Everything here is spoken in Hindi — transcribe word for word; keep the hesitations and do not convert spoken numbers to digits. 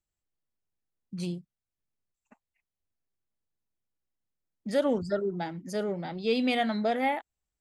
जी। जरूर जरूर मैम, जरूर मैम, यही मेरा नंबर है।